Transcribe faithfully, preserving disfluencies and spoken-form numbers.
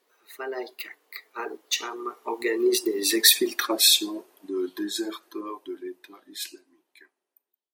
Valaïkak al-Cham organise des exfiltrations de déserteurs de l'État islamique.